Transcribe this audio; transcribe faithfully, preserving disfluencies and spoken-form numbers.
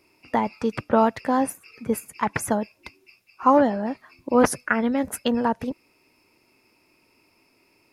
that did broadcast this episode, however, was Animax in Latin.